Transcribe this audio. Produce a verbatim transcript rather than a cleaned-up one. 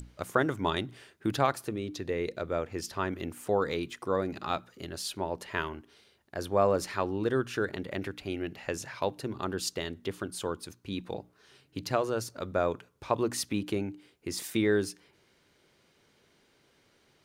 a friend of mine who talks to me today about his time in four H growing up in a small town, as well as how literature and entertainment has helped him understand different sorts of people. He tells us about public speaking, his fears,